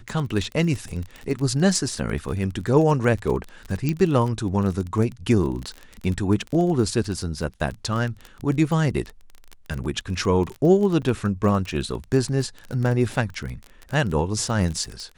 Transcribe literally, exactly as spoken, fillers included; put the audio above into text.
accomplish anything, it was necessary for him to go on record that he belonged to one of the great guilds into which all the citizens at that time were divided, and which controlled all the different branches of business and manufacturing and all the sciences.